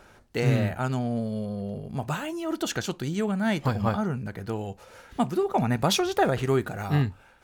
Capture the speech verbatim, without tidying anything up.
で、うんあのーまあ、場合によるとしかちょっと言いようがないところもあるんだけど、はいはいまあ、武道館はね場所自体は広いから、うん